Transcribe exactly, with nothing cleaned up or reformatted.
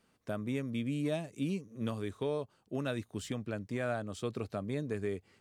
también vivía y nos dejó una discusión planteada a nosotros también desde